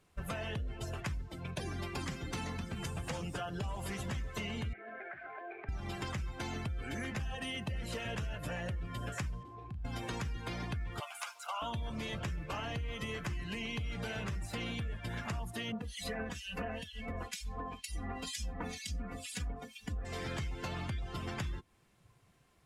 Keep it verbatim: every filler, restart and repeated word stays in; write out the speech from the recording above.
Welt. Und dann lauf ich mit dir über die Dächer der Welt. Komm, vertrau mir, bin bei dir, wir lieben uns hier auf den Dächern der Welt.